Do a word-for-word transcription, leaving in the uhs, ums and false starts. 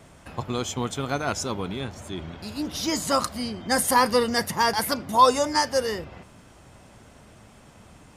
حالا شما چقدر عصبانی هستی؟ این چیه ساختی؟ نه سر داره نه ته، اصلا پایان نداره.